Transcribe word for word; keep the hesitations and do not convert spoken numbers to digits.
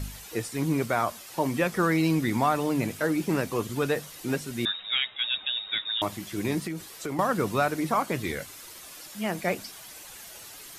is thinking about home decorating, remodeling, and everything that goes with it. And this is the I want to tune into. So, Margot, glad to be talking to you. Yeah, great.